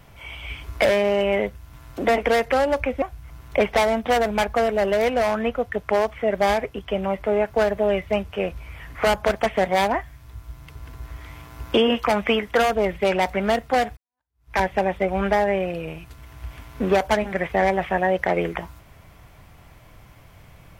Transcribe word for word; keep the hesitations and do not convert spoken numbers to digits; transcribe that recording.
Eh, dentro de todo lo que sea, está dentro del marco de la ley. Lo único que puedo observar y que no estoy de acuerdo es en que fue a puerta cerrada y con filtro desde la primer puerta hasta la segunda de ya para ingresar a la sala de cabildo.